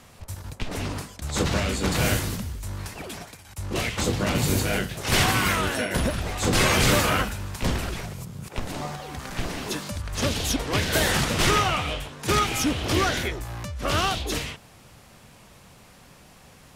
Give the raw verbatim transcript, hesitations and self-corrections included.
Surprise attack. Black surprise attack. No attack. Surprise attack. Right there. Crush you.